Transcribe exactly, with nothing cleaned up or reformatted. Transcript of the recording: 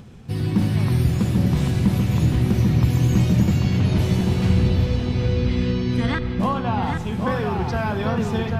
Hola, soy Fede Urruchaga de once.